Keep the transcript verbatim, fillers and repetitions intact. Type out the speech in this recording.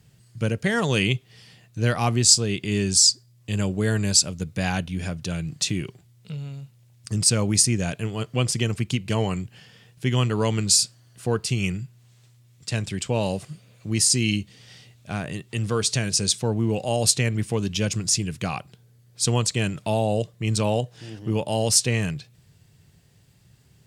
But apparently, there obviously is an awareness of the bad you have done too. Mm-hmm. And so we see that. And w- once again, if we keep going, if we go into Romans fourteen, ten through twelve, we see uh, in, in verse ten, it says, "For we will all stand before the judgment seat of God." So once again, all means all. Mm-hmm. We will all stand.